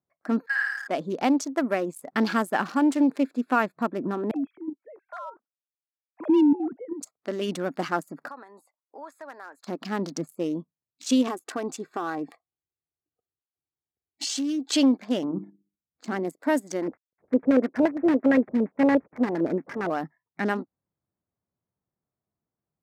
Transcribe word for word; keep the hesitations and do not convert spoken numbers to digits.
confirmed that he entered the race and has one hundred fifty-five public nominations so far. Penny Mordaunt, the leader of the House of Commons, also announced her candidacy. She has twenty-five. Xi Jinping, China's president, declared a president breaking third term in power and